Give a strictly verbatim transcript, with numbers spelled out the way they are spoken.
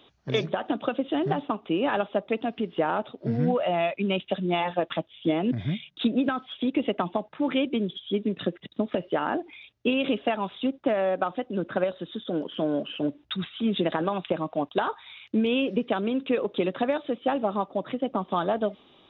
Exact, un professionnel de la santé. Alors, ça peut être un pédiatre mm-hmm. ou euh, une infirmière praticienne mm-hmm. qui identifie que cet enfant pourrait bénéficier d'une prescription sociale et réfère ensuite, euh, ben, en fait, nos travailleurs sociaux sont, sont, sont aussi généralement dans ces rencontres-là, mais déterminent que, OK, le travailleur social va rencontrer cet enfant-là dans